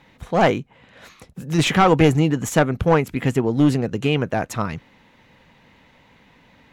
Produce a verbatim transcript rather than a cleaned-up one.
play. The Chicago Bears needed the seven points because they were losing at the game at that time.